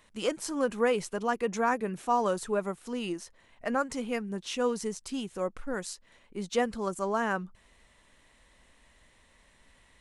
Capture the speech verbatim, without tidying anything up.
the insolent race that like a dragon follows whoever flees, and unto him that shows his teeth or purse is gentle as a lamb.